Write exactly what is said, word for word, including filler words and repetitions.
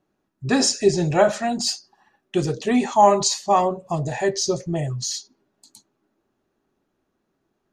This is in reference to the three horns found on the heads of males.